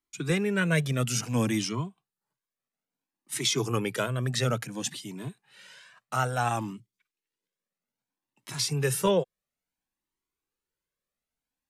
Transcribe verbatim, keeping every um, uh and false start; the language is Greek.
Δεν είναι ανάγκη να τους γνωρίζω φυσιογνωμικά, να μην ξέρω ακριβώς ποιοι είναι, αλλά θα συνδεθώ